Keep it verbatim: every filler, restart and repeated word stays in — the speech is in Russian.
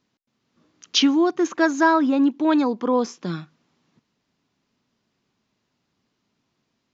Чего ты сказал? Я не понял просто.